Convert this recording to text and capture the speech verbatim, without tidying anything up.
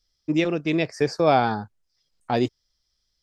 en día uno tiene acceso a, a